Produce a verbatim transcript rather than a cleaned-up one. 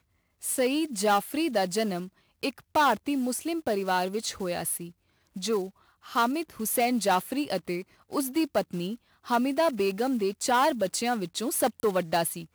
ਸਈਦ ਜਾਫ਼ਰੀ ਦਾ ਜਨਮ ਇੱਕ ਭਾਰਤੀ ਮੁਸਲਿਮ ਪਰਿਵਾਰ ਵਿੱਚ ਹੋਇਆ ਸੀ, ਜੋ ਹਾਮਿਦ ਹੁਸੈਨ ਜਾਫ਼ਰੀ ਅਤੇ ਉਸ ਦੀ ਪਤਨੀ ਹਮੀਦਾ ਬੇਗਮ ਦੇ ਚਾਰ ਬੱਚਿਆਂ ਵਿੱਚੋਂ ਸਭ ਤੋਂ ਵੱਡਾ ਸੀ।